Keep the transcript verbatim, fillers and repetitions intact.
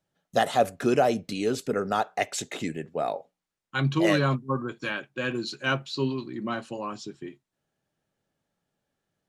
that have good ideas but are not executed well. I'm totally and, on board with that. That is absolutely my philosophy.